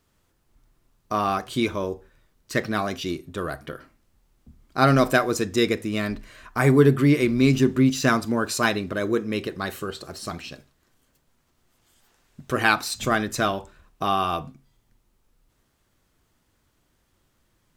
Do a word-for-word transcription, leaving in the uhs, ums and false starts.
uh, Keyhoe Technology Director. I don't know if that was a dig at the end. I would agree a major breach sounds more exciting, but I wouldn't make it my first assumption. Perhaps trying to tell uh,